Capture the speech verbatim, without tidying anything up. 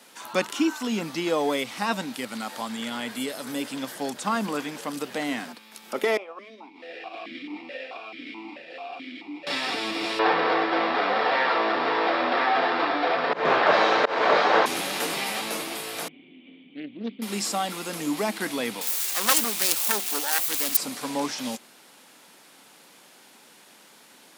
But Keith Lee and D O A haven't given up on the idea of making a full-time living from the band. Okay. They've recently signed with a new record label, a label they hope will offer them some promotional